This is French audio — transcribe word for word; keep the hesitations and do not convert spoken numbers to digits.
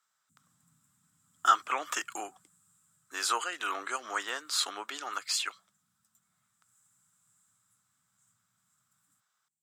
Implanté haut, les oreilles de longueur moyenne sont mobiles en action.